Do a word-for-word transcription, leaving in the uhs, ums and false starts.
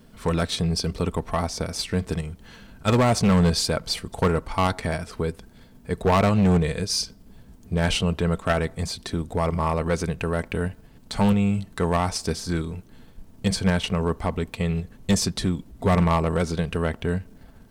for Elections and Political Process Strengthening, otherwise known as C E P S, recorded a podcast with Eduardo Nunes, National Democratic Institute Guatemala Resident Director, Tony Garastezu, International Republican Institute Guatemala Resident Director,